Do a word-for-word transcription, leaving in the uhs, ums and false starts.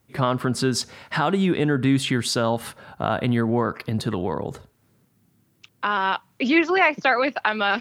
conferences. How do you introduce yourself uh, and your work into the world? Uh, usually I start with, I'm a